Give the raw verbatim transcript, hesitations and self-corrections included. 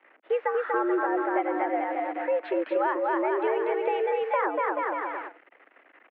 He's a humbug that is preaching to us and then doing the same himself.